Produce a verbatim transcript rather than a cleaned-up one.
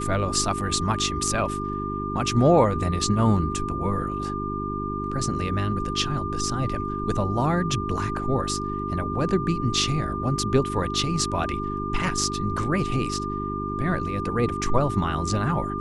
fellow suffers much himself, much more than is known to the world." Presently a man with a child beside him, with a large black horse and a weather-beaten chair once built for a chaise body, passed in great haste, apparently at the rate of twelve miles an hour.